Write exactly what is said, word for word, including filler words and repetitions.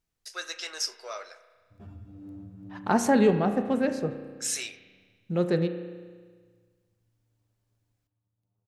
Después de que Nezuko habla. ¿Ha salido más después de eso? Sí. No tenía